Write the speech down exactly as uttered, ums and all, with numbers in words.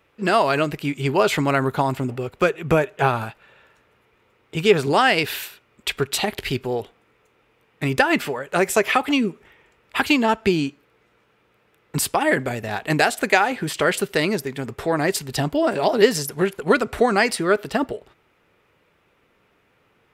No, I don't think he, he was, from what I'm recalling from the book. But but uh, he gave his life to protect people, and he died for it. Like, it's like, how can you how can you not be inspired by that? And that's the guy who starts the thing as the, you know, the poor knights of the temple. And all it is is that we're we're the poor knights who are at the temple.